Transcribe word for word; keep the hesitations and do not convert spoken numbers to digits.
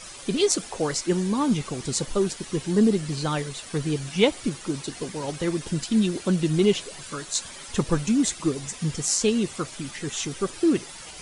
It is, of course, illogical to suppose that with limited desires for the objective goods of the world, there would continue undiminished efforts to produce goods and to save for future superfluity.